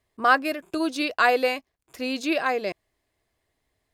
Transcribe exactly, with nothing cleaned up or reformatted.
मागीर टू जी आयलें, थ्री जी आयलें.